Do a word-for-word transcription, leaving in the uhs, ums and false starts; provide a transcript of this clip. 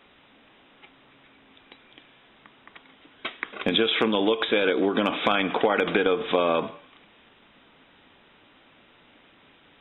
And just from the looks at it, we're going to find quite a bit of uh,